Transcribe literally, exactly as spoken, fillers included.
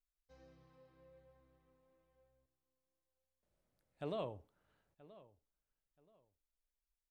Hello. Hello. Hello.